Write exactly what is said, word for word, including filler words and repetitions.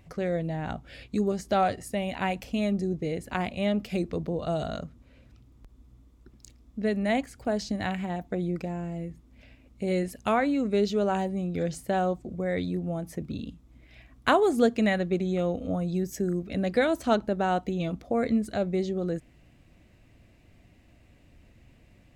clearer now. You will start saying, I can do this. I am capable of. The next question I have for you guys is, are you visualizing yourself where you want to be? I was looking at a video on YouTube and the girl talked about the importance of visualization.